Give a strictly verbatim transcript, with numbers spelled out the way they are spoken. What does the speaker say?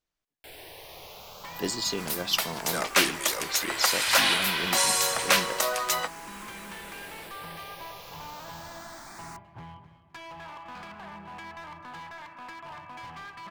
Visiting a restaurant on the beach, they see a sexy young woman.